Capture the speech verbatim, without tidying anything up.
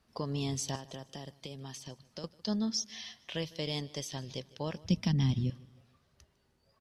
Comienza a tratar temas autóctonos referentes al deporte canario.